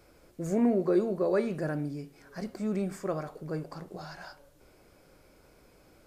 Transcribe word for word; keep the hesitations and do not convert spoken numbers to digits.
uvunuga yuga wayigaramiye ariko iyo uri imfura barakugaya ukarwara